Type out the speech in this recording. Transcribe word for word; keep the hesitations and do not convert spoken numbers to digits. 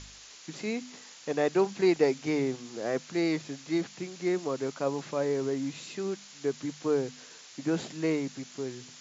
You see, and I don't play that game. I play the drifting game or the cover fire where you shoot the people, you don't slay people.